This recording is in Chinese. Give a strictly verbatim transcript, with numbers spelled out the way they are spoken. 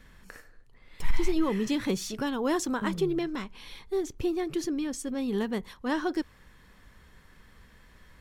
就是因为我们已经很习惯了，我要什么啊去那边买，那偏向就是没有 seven eleven， 我要喝个